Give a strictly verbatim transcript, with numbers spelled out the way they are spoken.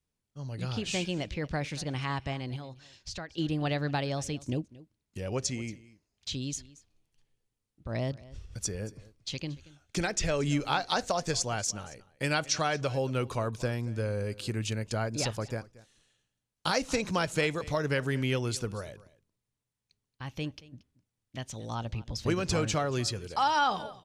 Oh my gosh. You keep thinking that peer pressure is going to happen and he'll start eating what everybody else eats. Nope. Yeah, what's he eat? Cheese, bread. That's it. Chicken. Can I tell you, I, I thought this last night, and I've tried the whole no-carb thing, the ketogenic diet and yeah. stuff like that. I think my favorite part of every meal is the bread. I think that's a lot of people's favorite We went to O'Charlie's the other day. Oh.